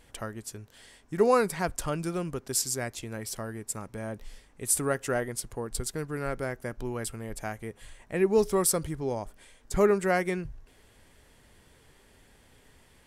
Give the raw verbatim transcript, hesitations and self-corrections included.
targets, and you don't want to have tons of them, but this is actually a nice target. It's not bad. It's direct dragon support, so it's going to bring that back, that blue eyes when they attack it, and it will throw some people off. Totem Dragon,